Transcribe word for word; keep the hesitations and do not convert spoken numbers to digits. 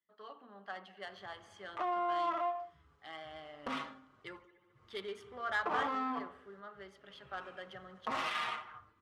tô com vontade de viajar esse ano também. É, eu queria explorar a Bahia. Eu fui uma vez pra Chapada da Diamantina.